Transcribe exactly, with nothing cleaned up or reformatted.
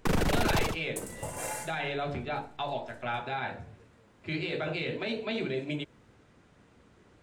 เมื่อไหร่เอทใดเราถึงจะเอาออกจากกราฟได้คือเอทบางเอทไม่ไม่อยู่ในมินิ